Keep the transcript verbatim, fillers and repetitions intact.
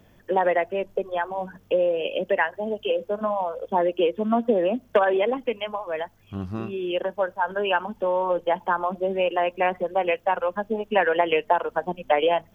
La verdad que teníamos eh, esperanzas de que eso no, o sea, de que eso no se dé. Todavía las tenemos, ¿verdad? Uh-huh. Y reforzando, digamos, todo, ya estamos desde la declaración de alerta roja, se declaró la alerta roja sanitaria